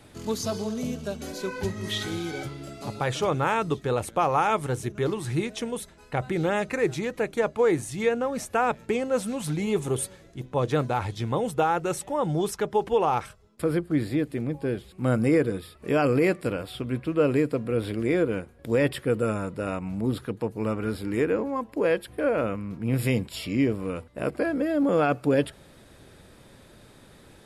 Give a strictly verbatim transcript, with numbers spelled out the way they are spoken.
Moça bonita, seu corpo cheira. Apaixonado pelas palavras e pelos ritmos, Capinã acredita que a poesia não está apenas nos livros e pode andar de mãos dadas com a música popular. Fazer poesia tem muitas maneiras. E a letra, sobretudo a letra brasileira, poética da, da música popular brasileira, é uma poética inventiva. É até mesmo a poética